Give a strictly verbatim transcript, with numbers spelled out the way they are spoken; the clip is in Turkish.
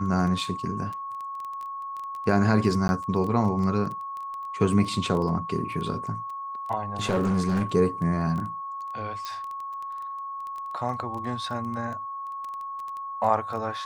Ben de aynı şekilde. Yani herkesin hayatında olur ama bunları çözmek için çabalamak gerekiyor zaten. Aynen Dışarıdan öyle. izlemek gerekmiyor yani. Evet. Kanka bugün seninle arkadaş